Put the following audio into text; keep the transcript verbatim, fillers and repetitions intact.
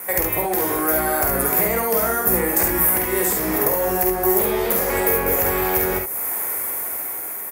Like a Polaroid, a can of worms and two fish and